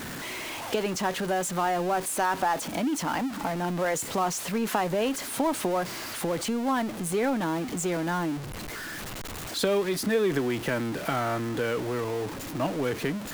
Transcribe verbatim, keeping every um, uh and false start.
Get in touch with us via WhatsApp at any time. Our number is plus three five eight, four four, four two one, zero nine zero nine. So it's nearly the weekend and uh, we're all not working.